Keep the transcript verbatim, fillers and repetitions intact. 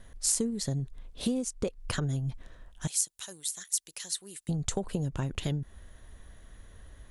Susan, here's Dick coming. I suppose that's because we've been talking about him.